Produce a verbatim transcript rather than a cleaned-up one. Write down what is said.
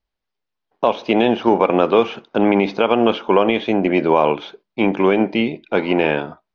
Els tinents governadors administraven les colònies individuals, incloent-hi a Guinea.